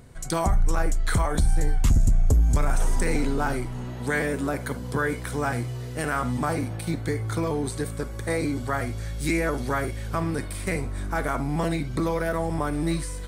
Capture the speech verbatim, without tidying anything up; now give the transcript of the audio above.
Dark like Carson, but I stay light. Red like a brake light, and I might keep it closed if the pay right. Yeah, right, I'm the king. I got money, blow that on my niece.